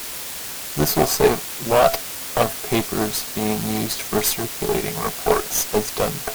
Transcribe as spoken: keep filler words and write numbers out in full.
This will save a lot of papers being used for circulating reports as done